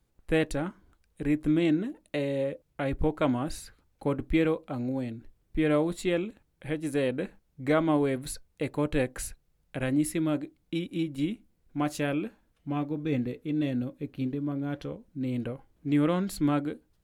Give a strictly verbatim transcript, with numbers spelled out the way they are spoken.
Theta, rhythmin e hippocampus kod piero ang'wen, piero auchiel H Z gamma waves e cortex. Ranyisi mag E E G machal mago bende ineno e kinde ma ng'ato nindo. Neurons mag